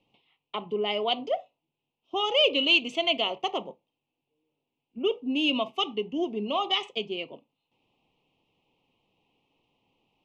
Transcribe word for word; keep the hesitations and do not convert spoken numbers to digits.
Abdoulaye Wade hoorejo leydi Sénégal tatabo lutniima fodde duuɓi nogas e jeegom